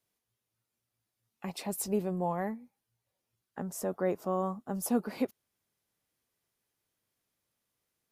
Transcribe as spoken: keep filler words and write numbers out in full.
I trust it even more. I'm so grateful. I'm so grateful.